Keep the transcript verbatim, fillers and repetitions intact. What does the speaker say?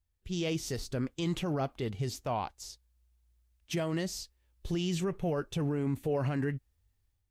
P A system interrupted his thoughts. "Jonas, please report to room four hundred.